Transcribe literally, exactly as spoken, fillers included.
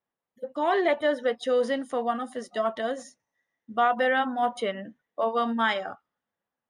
The call letters were chosen for one of his daughters, Barbara Morton, over Maya.